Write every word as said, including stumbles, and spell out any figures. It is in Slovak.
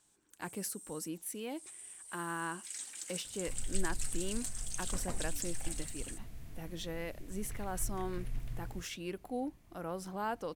aké sú pozície a ešte nad tým, ako sa pracuje v tej firme. Takže získala som takú šírku, rozhľad o